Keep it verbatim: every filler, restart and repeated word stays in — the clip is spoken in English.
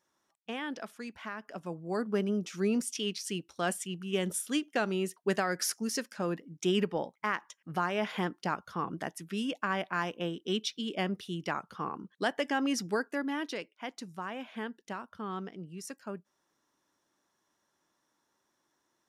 and a free pack of award-winning Dreams T H C plus C B N sleep gummies with our exclusive code DATEABLE at via hemp dot com. That's V I I A H E M P dot com. Let the gummies work their magic. Head to via hemp dot com and use the code